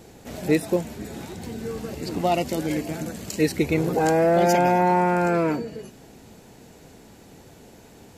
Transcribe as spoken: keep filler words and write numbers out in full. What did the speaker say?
इसको इसको बारह चौदह लीटर। इसकी कीमत